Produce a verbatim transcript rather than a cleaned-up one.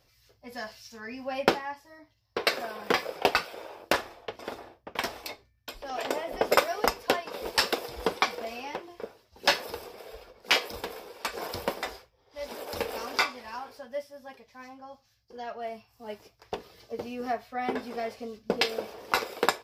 It's a three-way passer. So, so it has this really tight band that just like bounces it out. So this is like a triangle. So that way, like, if you have friends, you guys can do